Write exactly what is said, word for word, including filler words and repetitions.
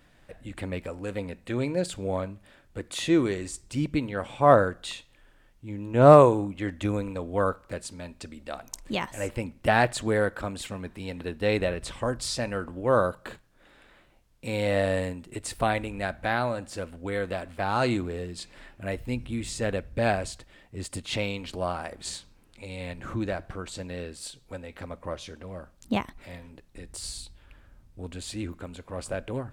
you can make a living at doing this, one. But two is, deep in your heart, you know you're doing the work that's meant to be done. Yes. And I think that's where it comes from at the end of the day, that it's heart-centered work, and it's finding that balance of where that value is. And I think you said it best, is to change lives and who that person is when they come across your door. Yeah. And it's, we'll just see who comes across that door.